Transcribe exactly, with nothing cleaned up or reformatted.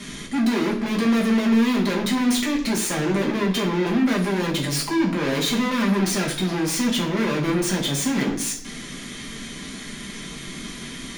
The Duke made another memorandum to instruct his son that no gentleman above the age of a schoolboy should allow himself to use such a word in such a sense.